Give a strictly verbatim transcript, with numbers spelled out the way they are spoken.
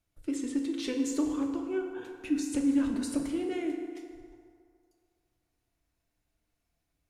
fait ses études chez les oratoriens, puis au séminaire de Saint-Irénée.